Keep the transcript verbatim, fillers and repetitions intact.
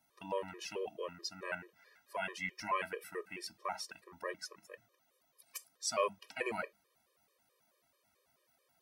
the long and short ones, and then finds you drive it through a piece of plastic and break something. So, anyway.